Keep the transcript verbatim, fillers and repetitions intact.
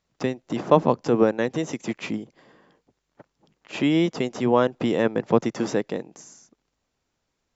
twenty fourth October nineteen sixty three, three twenty one P M and forty two seconds